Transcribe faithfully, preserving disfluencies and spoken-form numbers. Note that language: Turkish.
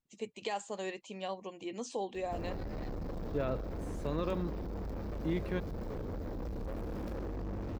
etti gel sana öğreteyim yavrum diye. Nasıl oldu yani? Ya sanırım ilk